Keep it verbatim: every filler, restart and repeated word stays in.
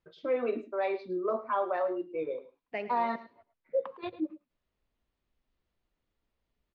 true inspiration. Look how well you're doing. Thank you. Um,